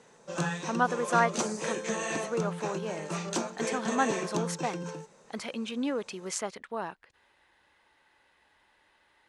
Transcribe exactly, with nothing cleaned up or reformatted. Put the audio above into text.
Her mother resided in the country for three or four years, until her money was all spent and her ingenuity was set at work.